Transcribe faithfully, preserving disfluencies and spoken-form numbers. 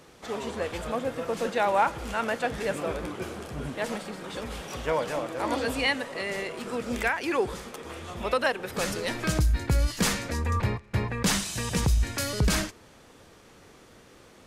Źle, więc może tylko to działa na meczach wyjazdowych. Jak myślisz, Zbysiu? Działa, działa, działa. A może zjem yy, i Górnika, i Ruch, bo to derby w końcu, nie?